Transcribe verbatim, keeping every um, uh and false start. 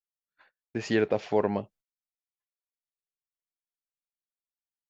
de cierta forma.